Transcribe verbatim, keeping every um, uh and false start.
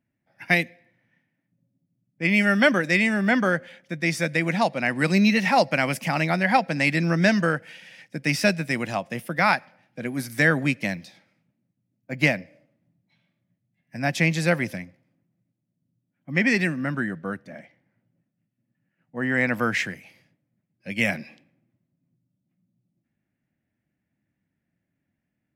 right? They didn't even remember. They didn't even remember that they said they would help, and I really needed help, and I was counting on their help, and they didn't remember that they said that they would help. They forgot that it was their weekend again, and that changes everything. Or maybe they didn't remember your birthday or your anniversary again.